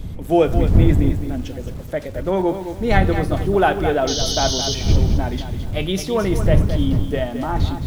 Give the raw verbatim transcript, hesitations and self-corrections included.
volt mit nézni, nem csak ezek a fekete dolgok. Néhány dolgoznak jól áll, például a Star Wars-os is egész jól néztek ki, de másik